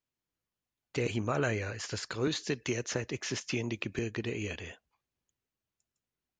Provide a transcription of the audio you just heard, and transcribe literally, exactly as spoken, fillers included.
Der Himalaya ist das größte derzeit existierende Gebirge der Erde.